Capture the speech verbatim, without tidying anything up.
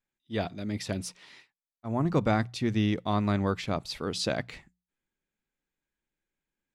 Yeah, that makes sense. I want to go back to the online workshops for a sec.